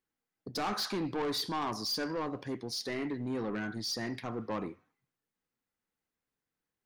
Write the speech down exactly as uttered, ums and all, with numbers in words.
A dark-skinned boy smiles as several other people stand and kneel around his sand-covered body.